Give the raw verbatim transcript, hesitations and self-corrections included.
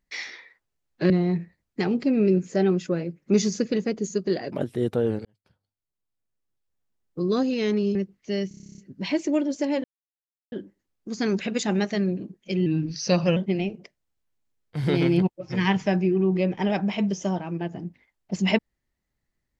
آه لا، ممكن من سنة وشوية، مش الصيف اللي فات، الصيف اللي قبل. عملت ايه طيب هناك؟ والله يعني كانت- بحس برضو الساحل. بص، انا ما بحبش عامة السهر هناك. يعني هو انا عارفة بيقولوا جامد، انا بحب السهر عامة، بس بحب